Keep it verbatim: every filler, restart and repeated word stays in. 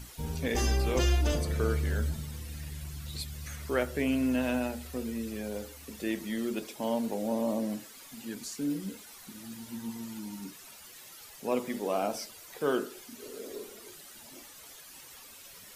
Okay, what's up? It's Kurt here. Just prepping uh, for the, uh, the debut of the Tom DeLonge Gibson. Ooh. A lot of people ask, Kurt, uh,